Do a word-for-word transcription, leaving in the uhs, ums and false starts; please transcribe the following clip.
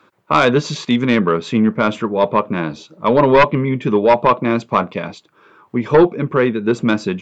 Hi, this is Stephen Ambrose, Senior Pastor at Wapak Naz. I want to welcome you to the Wapak Naz podcast. We hope and pray that this message